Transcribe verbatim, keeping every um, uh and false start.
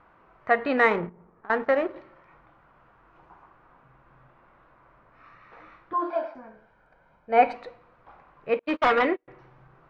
thirty-nine. Answer is two six one. Next, eighty-seven.